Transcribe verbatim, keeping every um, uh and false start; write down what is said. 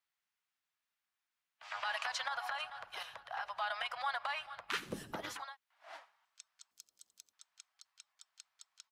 About to catch another fight? Yeah, the apple bottom make him wanna bite. I just wanna